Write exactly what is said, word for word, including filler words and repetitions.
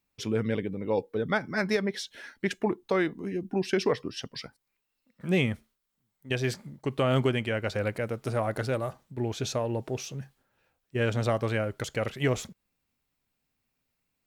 se oli ihan mielenkiintoinen kauppa. Ja mä, mä en tiedä, miksi, miksi toi Plus ei suostuisi semmoiseen. Niin. Ja siis kun toi on kuitenkin aika selkeä, että se aika siellä Bluesissa on lopussa, niin ja jos ne saa tosiaan ykköskierroksi, jos